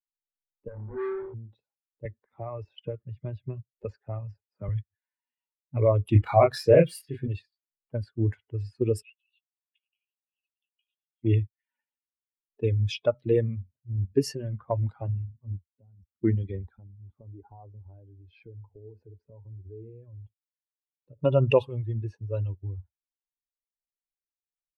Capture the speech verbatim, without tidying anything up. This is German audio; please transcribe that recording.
Der und der Chaos stört mich manchmal. Das Chaos, sorry. Aber die Parks selbst, die finde ich ganz gut. Das ist so das wie dem Stadtleben 'n bisschen entkommen kann und da ins Grüne gehen kann. Und vor allem die Hasenheide, die ist schön groß, da gibt's auch 'n See und da hat man dann doch irgendwie 'n bisschen seine Ruhe.